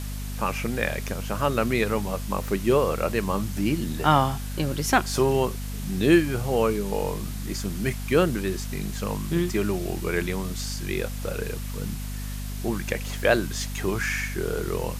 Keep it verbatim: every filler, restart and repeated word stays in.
pensionär kanske handlar mer om att man får göra det man vill. Ja, jo, det är sant. Så nu har jag liksom mycket undervisning som mm. teolog och religionsvetare på en, olika kvällskurser och